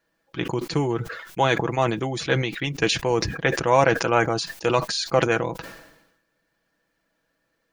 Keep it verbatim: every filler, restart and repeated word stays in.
Couture, moegurmaanide uus lemmik vintage pood Retro Aretelaegas Deluxe Garderoob.